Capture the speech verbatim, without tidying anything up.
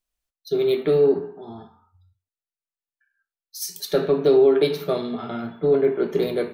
So we need to uh, step up the voltage from uh, two hundred to three hundred